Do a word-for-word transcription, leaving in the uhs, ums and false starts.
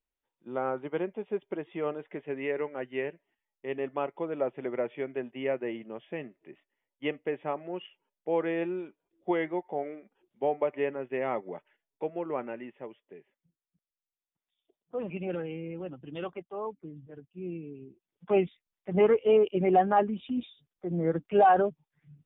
las diferentes expresiones que se dieron ayer en el marco de la celebración del Día de Inocentes. Y empezamos por el juego con bombas llenas de agua. ¿Cómo lo analiza usted? Bueno, ingeniero, eh, bueno, primero que todo, pues ver que, pues, tener eh, en el análisis, tener claro